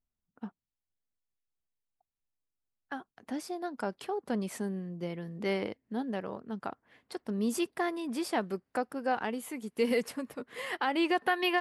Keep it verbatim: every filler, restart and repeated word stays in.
あ、あ、私なんか京都に住んでるんで、なんだろう、なんか、ちょっと身近に寺社仏閣がありすぎて、ちょっとありがたみが